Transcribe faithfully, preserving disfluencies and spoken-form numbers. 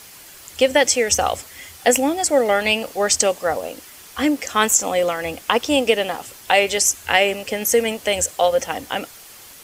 Give that to yourself. As long as we're learning, we're still growing. I'm constantly learning. I can't get enough. I just, I'm consuming things all the time. I'm